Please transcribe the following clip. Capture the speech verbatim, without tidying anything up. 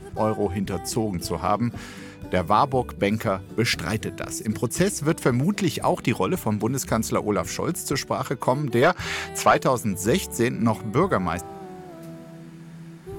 Euro hinterzogen zu haben. Der Warburg-Banker bestreitet das. Im Prozess wird vermutlich auch die Rolle von Bundeskanzler Olaf Scholz zur Sprache kommen, der zweitausendsechzehn noch Bürgermeister